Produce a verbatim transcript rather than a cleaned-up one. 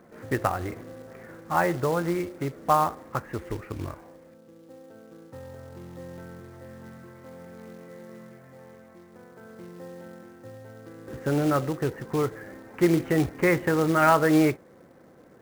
Віталій. Ai doli i pa aksesueshëm. Se në na duket sikur kemi qenë keq edhe në radhë një